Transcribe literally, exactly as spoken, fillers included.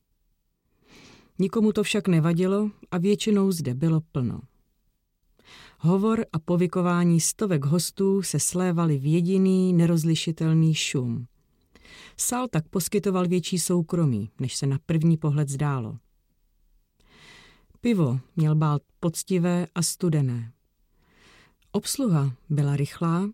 Nikomu to však nevadilo a většinou zde bylo plno. Hovor a povykování stovek hostů se slévaly v jediný nerozlišitelný šum. Sál tak poskytoval větší soukromí, než se na první pohled zdálo. Pivo měl Balt poctivé a studené. Obsluha byla rychlá